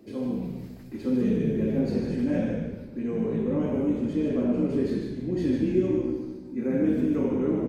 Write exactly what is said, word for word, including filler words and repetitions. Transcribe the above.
Son, que son de, de alcance nacional, pero el programa de Compromiso Social es para nosotros es, es muy sencillo y realmente lo, lo hemos